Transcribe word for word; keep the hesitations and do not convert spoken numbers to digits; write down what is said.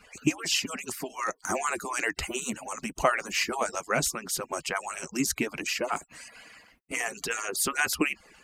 He was shooting for, I want to go entertain. I want to be part of the show. I love wrestling so much. I want to at least give it a shot. And uh, so that's what he